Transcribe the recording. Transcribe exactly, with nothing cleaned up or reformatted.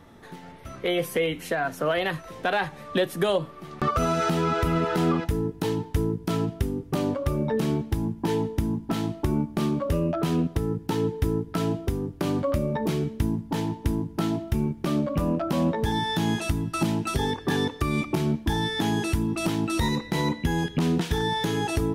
eh safe siya. So ayun na, tara, let's go.